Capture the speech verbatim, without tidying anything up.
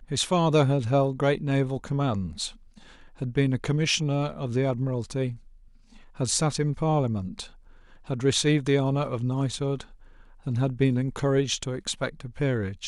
His father had held great naval commands, had been a commissioner of the Admiralty, had sat in Parliament, had received the honour of knighthood, and had been encouraged to expect a peerage.